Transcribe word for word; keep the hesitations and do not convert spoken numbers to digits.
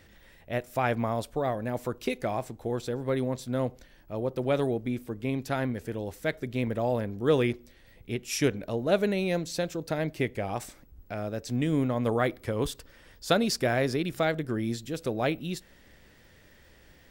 at five miles per hour. Now for kickoff, of course, everybody wants to know uh, what the weather will be for game time, if it'll affect the game at all, and really it shouldn't. eleven a m Central Time kickoff, uh, that's noon on the right coast. Sunny skies, eighty-five degrees, just a light east.